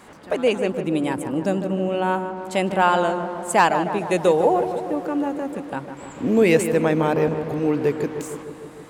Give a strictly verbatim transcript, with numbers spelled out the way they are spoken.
Păi, de exemplu, dimineața nu dăm drumul la centrală, seara un pic de două ori și deocamdată atâta. Nu este mai mare cumul decât